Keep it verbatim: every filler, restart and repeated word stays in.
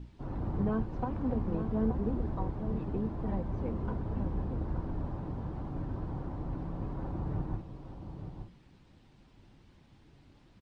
Nach zweihundert Metern links auf die B dreizehn abbiegen.